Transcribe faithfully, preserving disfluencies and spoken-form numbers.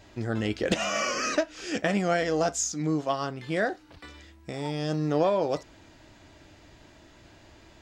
her naked. Anyway, let's move on here. And whoa, what's